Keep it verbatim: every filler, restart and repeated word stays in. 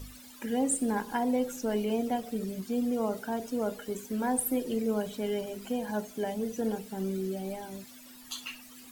Grace na Alex walienda kijijini wakati wa Krismasi ili washerehekee hafla hizo na familia yao.